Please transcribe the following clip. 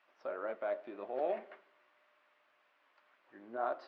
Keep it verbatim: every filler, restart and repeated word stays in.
Slide it right back through the hole. Your nut